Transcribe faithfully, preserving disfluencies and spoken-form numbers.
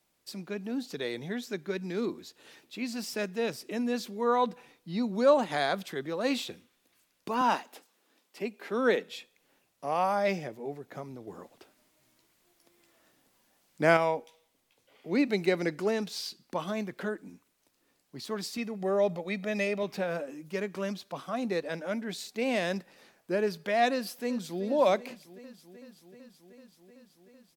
some good news today, and here's the good news. Jesus said this, in this world you will have tribulation, but take courage. I have overcome the world. Now, we've been given a glimpse behind the curtain. We sort of see the world, but we've been able to get a glimpse behind it and understand that as bad as things look,